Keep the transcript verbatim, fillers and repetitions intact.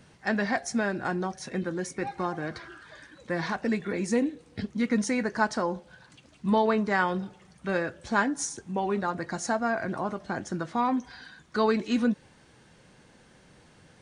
And the herdsmen are not in the least bit bothered. They're happily grazing. You can see the cattle mowing down the plants, mowing down the cassava and other plants in the farm, going even